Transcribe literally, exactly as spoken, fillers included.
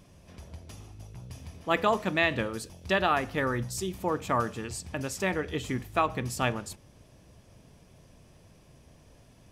Like all commandos, Deadeye carried C four charges and the standard-issued Falcon silenced